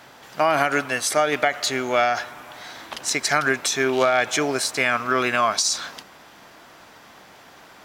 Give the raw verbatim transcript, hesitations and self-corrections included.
nine hundred and then slowly back to uh, six hundred to uh, jewel this down really nice.